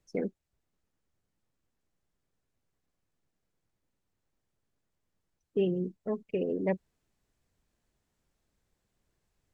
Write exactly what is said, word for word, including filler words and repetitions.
Sí. Sí, ok. La